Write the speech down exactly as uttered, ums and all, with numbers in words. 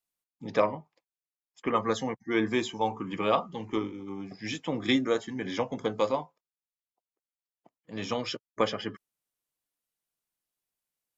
littéralement. Parce que l'inflation est plus élevée souvent que le livret A. Donc, euh, juste on grille de la thune, mais les gens comprennent pas ça. Et les gens ne cherchent pas à chercher plus.